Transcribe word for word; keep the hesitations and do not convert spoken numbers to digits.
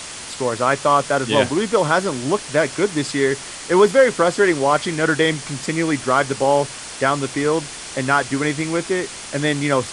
scores. I thought that as yeah. well. Louisville hasn't looked that good this year. It was very frustrating watching Notre Dame continually drive the ball down the field and not do anything with it. And then, you know,